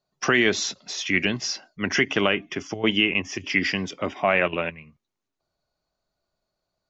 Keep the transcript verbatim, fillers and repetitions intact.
Preuss students matriculate to four-year institutions of higher learning.